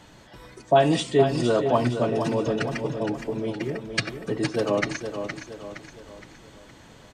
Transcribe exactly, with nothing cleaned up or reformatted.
Finest is uh, point one is more than one for, for me here. That is the rod.